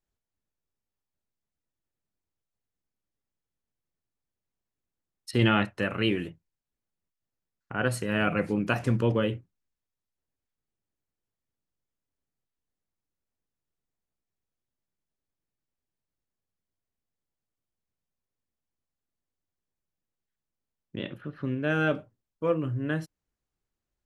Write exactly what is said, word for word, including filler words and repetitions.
Sí, no, es terrible. Ahora sí, ahora repuntaste un poco ahí. Bien, fue fundada por los nazis.